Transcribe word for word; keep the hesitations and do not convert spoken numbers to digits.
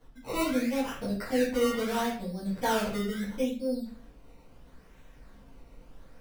Holding up the crate over rifle when the fire was in the state room.